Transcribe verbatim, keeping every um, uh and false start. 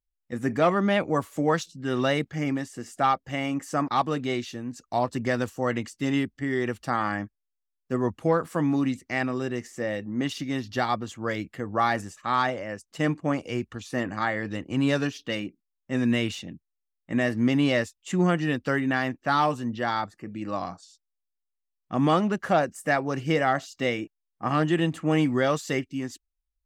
If the government were forced to delay payments to stop paying some obligations altogether for an extended period of time, the report from Moody's Analytics said Michigan's jobless rate could rise as high as ten point eight percent higher than any other state in the nation, and as many as two hundred thirty-nine thousand jobs could be lost. Among the cuts that would hit our state, one hundred twenty rail safety